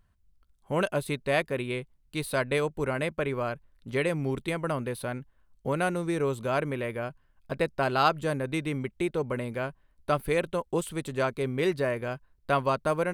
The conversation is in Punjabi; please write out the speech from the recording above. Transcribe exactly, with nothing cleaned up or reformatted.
ਹੁਣ ਅਸੀਂ ਤੈਅ ਕਰੀਏ ਕਿ ਸਾਡੇ ਉਹ ਪੁਰਾਣੇ ਪਰਿਵਾਰ ਜਿਹੜੇ ਮੂਰਤੀਆਂ ਬਣਾਉਂਦੇ ਸਨ, ਉਨ੍ਹਾਂ ਨੂੰ ਵੀ ਰੋਜ਼ਗਾਰ ਮਿਲੇਗਾ ਅਤੇ ਤਲਾਬ ਜਾਂ ਨਦੀ ਦੀ ਮਿੱਟੀ ਤੋਂ ਬਣੇਗਾ ਤਾਂ ਫਿਰ ਤੋਂ ਉਸ ਵਿੱਚ ਜਾ ਕੇ ਮਿਲ ਜਾਏਗਾ ਤਾਂ ਵਾਤਾਵਰਣ